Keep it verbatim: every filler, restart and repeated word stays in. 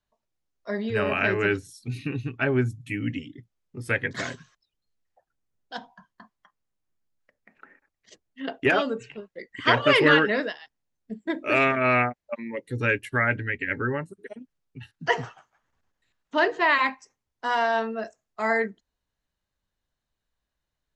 Or have you No, ever I played something? was I was duty the second time. Oh, Yep. that's perfect. I How guess did that's I not where know that? uh um, because I tried to make everyone forget. Fun fact, um, our